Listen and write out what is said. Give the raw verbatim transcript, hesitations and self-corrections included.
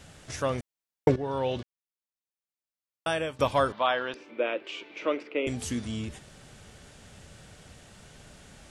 Trunks the world outside of the heart virus that Trunks came to the